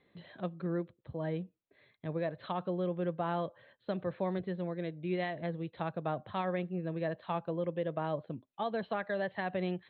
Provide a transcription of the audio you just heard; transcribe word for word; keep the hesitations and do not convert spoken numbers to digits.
of group play. And we got to talk a little bit about some performances, and we're going to do that as we talk about power rankings. And we got to talk a little bit about some other soccer that's happening